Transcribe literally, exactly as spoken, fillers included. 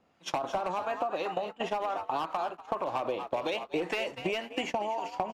সরকার হবে তবে মন্ত্রিসভার আকার ছোট হবে, তবে এতে বিএনপি সহ